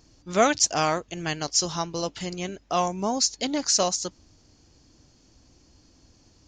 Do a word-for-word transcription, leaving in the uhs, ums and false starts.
Words are, in my not-so-humble opinion, our most inexhaustible